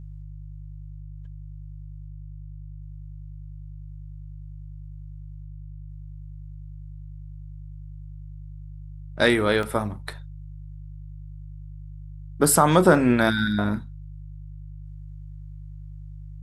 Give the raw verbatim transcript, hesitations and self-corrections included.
ايوه ايوه فاهمك. بس عامة، آه،